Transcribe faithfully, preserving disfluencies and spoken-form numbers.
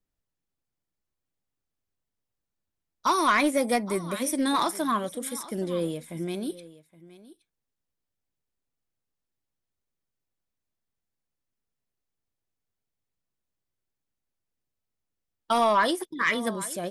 اه عايزه اجدد بحيث ان انا اصلا على طول في اسكندريه، فاهماني؟ اه عايزه عايزه بصي،